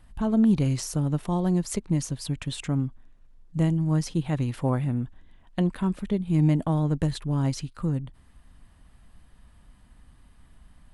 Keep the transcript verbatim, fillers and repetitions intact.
Palamedes saw the falling of sickness of Sir Tristram. Then was he heavy for him, and comforted him in all the best wise he could.